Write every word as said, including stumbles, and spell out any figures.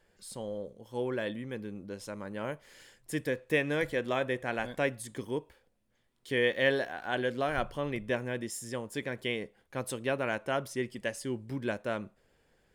son rôle à lui, mais de, de sa manière. Tu sais, t'as Tenna qui a de l'air d'être à la ouais. tête du groupe, qu'elle elle a de l'air à prendre les dernières décisions. Tu sais, quand, quand tu regardes à la table, c'est elle qui est assise au bout de la table.